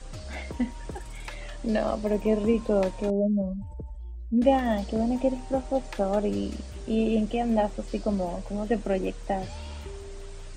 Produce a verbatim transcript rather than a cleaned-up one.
No, pero qué rico, qué bueno. Mira, qué bueno que eres profesor y, y en qué andas así como, cómo te proyectas.